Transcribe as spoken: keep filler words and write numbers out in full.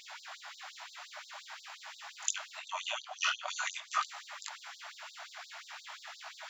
Но я уже охрип.